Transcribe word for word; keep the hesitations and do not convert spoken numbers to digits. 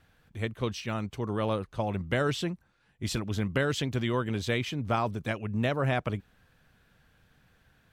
Head coach John Tortorella called embarrassing. He said it was embarrassing to the organization, vowed that that would never happen again.